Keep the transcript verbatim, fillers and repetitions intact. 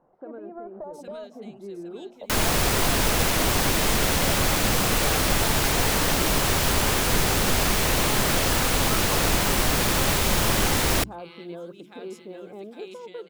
Some of the things, some of the things that we can have some notification, notification